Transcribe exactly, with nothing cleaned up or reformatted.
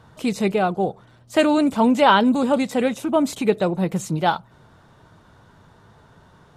기 재개하고 새로운 경제 안보 협의체를 출범시키겠다고 밝혔습니다.